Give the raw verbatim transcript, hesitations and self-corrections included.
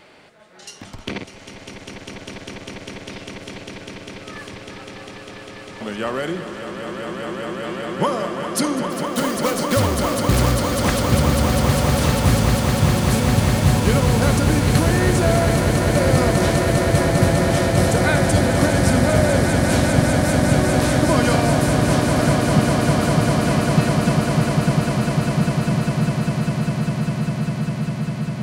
Y'all ready? One, two, three, let's go! You don't have to be crazy to act in a crazy way. Come on, y'all.